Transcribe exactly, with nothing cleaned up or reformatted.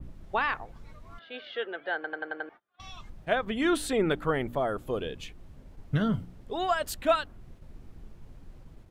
Wow. She shouldn't have done that. Have you seen the crane fire footage? No. Let's cut